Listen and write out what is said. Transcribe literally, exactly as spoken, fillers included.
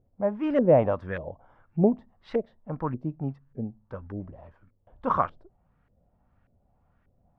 Maar willen wij dat wel? Moet seks en politiek niet een taboe blijven? Te gast